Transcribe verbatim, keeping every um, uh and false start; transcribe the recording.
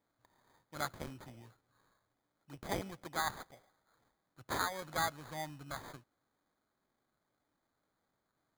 when I came to you. We came with the gospel. The power of God was on the message.